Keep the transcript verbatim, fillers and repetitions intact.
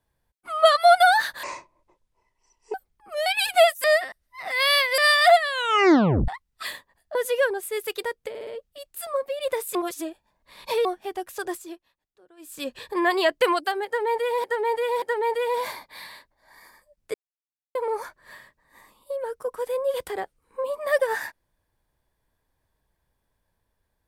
授業の成績だっていつもビリだし、もしも下手くそだし、ドロいし、何やってもダメダメでダメでダメで。で, でも今ここで逃げたらみんなが